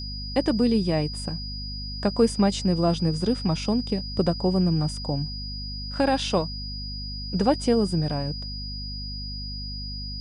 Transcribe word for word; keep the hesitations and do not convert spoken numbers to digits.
Это были яйца. Какой смачный влажный взрыв мошонки под окованным носком. Хорошо. Два тела замирают.